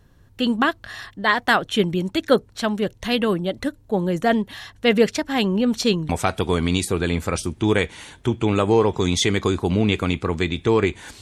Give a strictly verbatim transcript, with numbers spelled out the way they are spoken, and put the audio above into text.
Kinh Bắc đã tạo chuyển biến tích cực trong việc thay đổi nhận thức của người dân về việc chấp hành nghiêm chỉnh. Ho fatto come Ministro delle Infrastrutture tutto un lavoro insieme con i comuni e con i provveditori